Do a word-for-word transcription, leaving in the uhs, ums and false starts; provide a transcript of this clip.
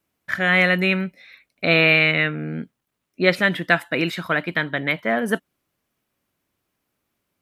אחרי הילדים, יש להן שותף פעיל שחולק איתן בנטל, זה